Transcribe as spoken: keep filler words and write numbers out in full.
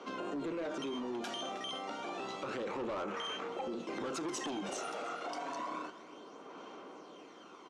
I'm gonna have to do a move. Okay, hold on. Let's look at speeds.